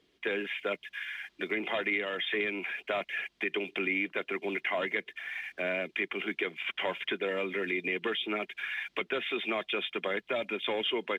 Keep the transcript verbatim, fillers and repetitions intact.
is that the Green Party are saying that they don't believe that they're going to target uh, people who give turf to their elderly neighbours and that. But this is not just about that. It's also about